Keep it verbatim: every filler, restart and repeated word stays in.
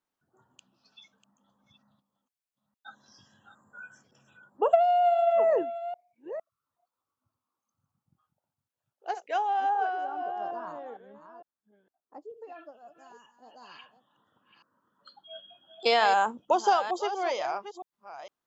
Woo! Let's go! I think we have got like that, like that. Yeah. What's up? What's over here? Hi.